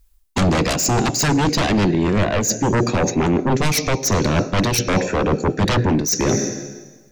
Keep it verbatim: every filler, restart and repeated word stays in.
Van der Gassen absolvierte eine Lehre als Bürokaufmann und war Sportsoldat bei der Sportfördergruppe der Bundeswehr.